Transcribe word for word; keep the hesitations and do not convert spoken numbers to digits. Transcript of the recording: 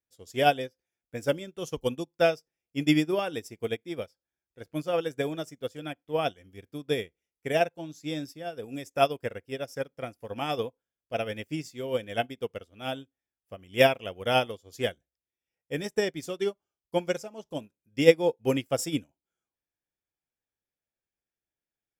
sociales, pensamientos o conductas individuales y colectivas, responsables de una situación actual en virtud de crear conciencia de un estado que requiera ser transformado para beneficio en el ámbito personal, familiar, laboral o social. En este episodio conversamos con Diego Bonifacino,